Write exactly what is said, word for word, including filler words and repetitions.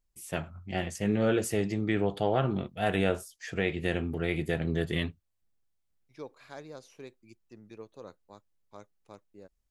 gitsem. Yani senin öyle sevdiğin bir rota var mı? Her yaz şuraya giderim, buraya giderim dediğin. Yok, her yaz sürekli gittiğim bir rota olarak bak, farklı farklı yer.